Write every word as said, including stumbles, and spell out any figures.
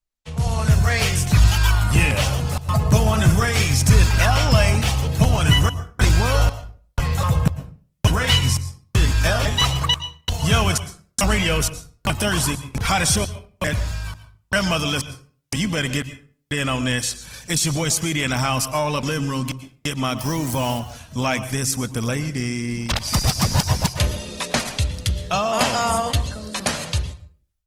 Born and raised, yeah. Born and raised in L A. Born and raised in L A. Yo, it's radio on Thursday. How to show that grandmother listen. You better get in on this. It's your boy Speedy in the house, all up living room. Get, get my groove on like this with the ladies. Oh. Uh-oh.